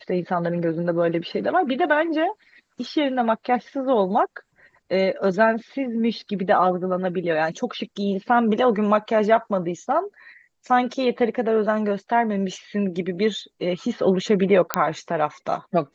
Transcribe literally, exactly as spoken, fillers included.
İşte insanların gözünde böyle bir şey de var. Bir de bence iş yerinde makyajsız olmak e, özensizmiş gibi de algılanabiliyor. Yani çok şık giyinsen bile o gün makyaj yapmadıysan sanki yeteri kadar özen göstermemişsin gibi bir e, his oluşabiliyor karşı tarafta. Çok